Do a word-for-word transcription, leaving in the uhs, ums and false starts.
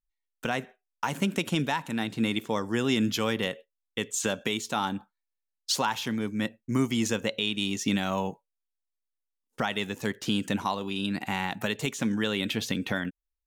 But I, I think they came back in nineteen eighty-four, really enjoyed it. It's uh, based on slasher movement movies of the eighties, you know, Friday the thirteenth and Halloween, uh, but it takes some really interesting turns.